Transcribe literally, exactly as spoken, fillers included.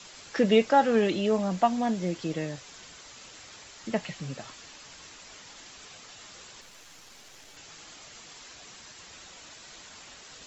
그 밀가루를 이용한 빵 만들기를 시작했습니다.